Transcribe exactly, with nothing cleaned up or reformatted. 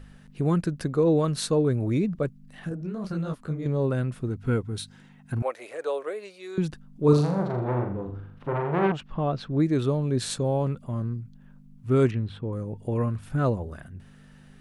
He wanted to go on sowing wheat, but had not enough communal land for the purpose, and what he had already used was not available. For in large parts, wheat is only sown on virgin soil or on fallow land.